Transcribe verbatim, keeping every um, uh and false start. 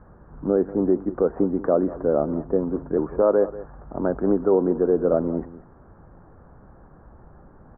Noi, fiind echipă sindicalistă a Ministerului Industriei Ușoare, am mai primit două mii de lei de la ministru.